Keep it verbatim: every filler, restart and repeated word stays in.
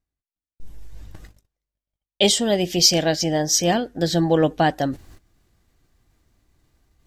És un edifici residencial desenvolupat en